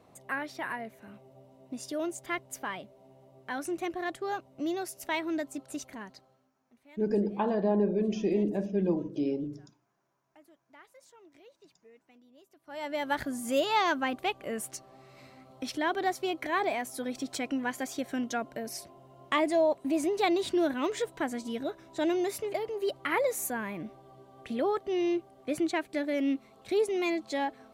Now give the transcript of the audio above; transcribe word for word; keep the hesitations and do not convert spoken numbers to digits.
Arche Alpha. Missionstag zwei. Außentemperatur minus zweihundertsiebzig Grad. Mögen alle deine Wünsche in Erfüllung gehen. Also das ist schon richtig blöd, wenn die nächste Feuerwehrwache sehr weit weg ist. Ich glaube, dass wir gerade erst so richtig checken, was das hier für ein Job ist. Also, wir sind ja nicht nur Raumschiffpassagiere, sondern müssen irgendwie alles sein. Piloten, Wissenschaftlerinnen, Krisenmanager